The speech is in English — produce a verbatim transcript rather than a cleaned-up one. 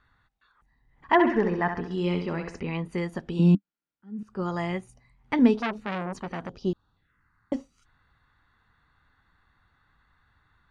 I would really love to hear your experiences of being unschoolers and making friends with other people.